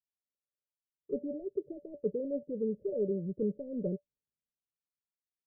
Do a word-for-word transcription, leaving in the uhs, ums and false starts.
If you'd like to check out the Gamers Giving charity, you can find them